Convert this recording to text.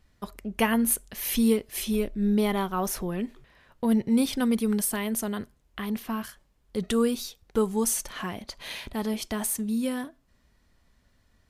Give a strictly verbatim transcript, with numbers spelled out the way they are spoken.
noch ganz viel, viel mehr da rausholen. Und nicht nur mit Human Design, sondern einfach durch Bewusstheit. Dadurch, dass wir